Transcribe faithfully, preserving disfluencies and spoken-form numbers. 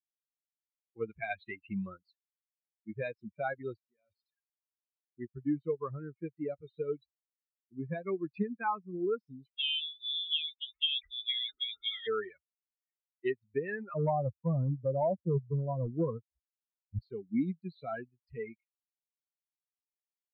for the past eighteen months. We've had some fabulous guests. We've produced over one hundred fifty episodes. We've had over ten thousand listens area. It's been a lot of fun, but also it's been a lot of work. And so we've decided to take